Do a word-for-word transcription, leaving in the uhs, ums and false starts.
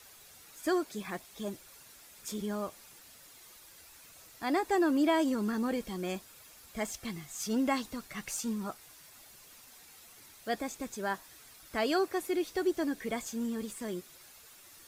早期発見、治療。あなたの未来を守るため、確かな信頼と確信を。私たちは多様化する人々の暮らしに寄り添い、